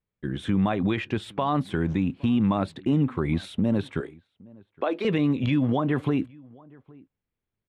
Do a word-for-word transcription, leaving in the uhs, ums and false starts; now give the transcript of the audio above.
who might wish to sponsor the He Must Increase ministry by giving you wonderfully